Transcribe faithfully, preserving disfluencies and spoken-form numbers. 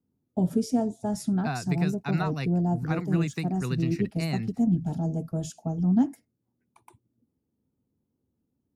Ofizialtasunak uh, zabalduko like, gaituela diote euskaraz bihirik ez dakiten iparraldeko eskualdunak?